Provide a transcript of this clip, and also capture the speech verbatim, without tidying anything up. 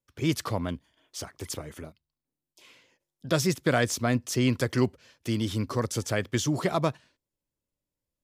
Spät kommen, sagte Zweifler. Das ist bereits mein zehnter Club, den ich in kurzer Zeit besuche, aber